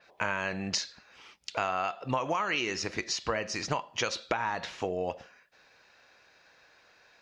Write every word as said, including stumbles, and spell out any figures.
And uh, my worry is if it spreads, it's not just bad for